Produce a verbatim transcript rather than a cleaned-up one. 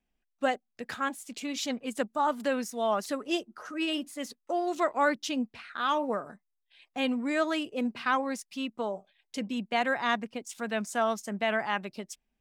but the Constitution is above those laws. So it creates this overarching power and really empowers people to be better advocates for themselves and better advocates